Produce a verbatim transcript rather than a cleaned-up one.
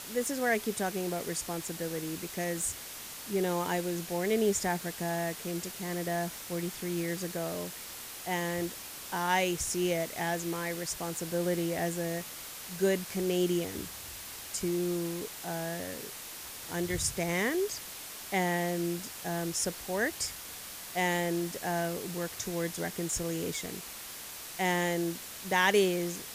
this is where I keep talking about responsibility, because, you know, I was born in East Africa, came to Canada forty-three years ago, and I see it as my responsibility as a good Canadian to uh, understand and um, support and uh, work towards reconciliation. And that is